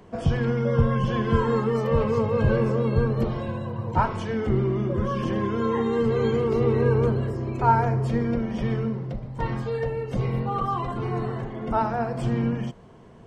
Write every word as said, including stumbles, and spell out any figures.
choose you. I choose you. I choose you. I choose you. I choose you.